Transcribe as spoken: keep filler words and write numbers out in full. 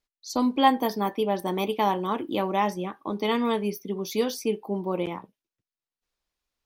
Són plantes natives d'Amèrica del Nord i Euràsia on tenen una distribució circumboreal.